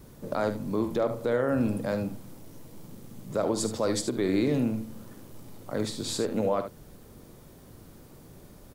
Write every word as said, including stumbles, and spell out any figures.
I moved up there, and, and that was the place to be, and I used to sit and watch